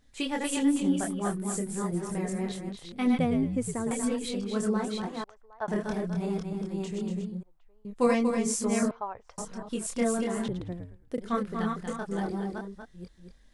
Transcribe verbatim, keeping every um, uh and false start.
She had seen him but once since Ali's marriage, and then his salutation was like that of a dead man in a dream. For in his sore heart he still imagined her, the confidant of love.